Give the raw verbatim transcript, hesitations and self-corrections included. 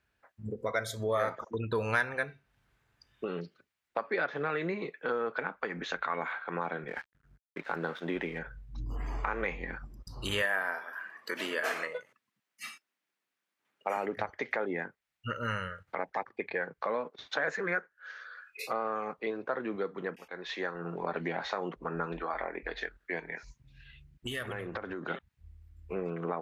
merupakan sebuah keuntungan kan. Hmm. Tapi Arsenal ini eh, kenapa ya bisa kalah kemarin ya di kandang sendiri ya? Aneh ya. Iya, itu dia aneh. Kalah adu taktik kali ya. Mm-hmm. Kalah taktik ya. Kalau saya sih lihat uh, Inter juga punya potensi yang luar biasa untuk menang juara Liga Champions ya. Iya. Karena Inter juga hmm,